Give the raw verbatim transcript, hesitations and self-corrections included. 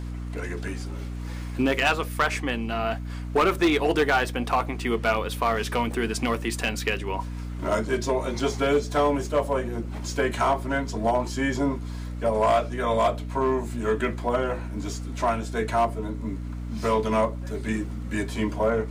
Got a good piece of it. Nick, as a freshman, uh, what have the older guys been talking to you about as far as going through this Northeast ten schedule? Uh, it's, it's just it's telling me stuff like uh, stay confident. It's a long season. You got a lot. You got a lot to prove. You're a good player, and just trying to stay confident and building up to be be a team player.